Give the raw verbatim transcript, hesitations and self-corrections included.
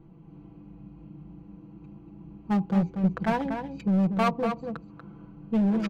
Алтайский край, село Павловск, июль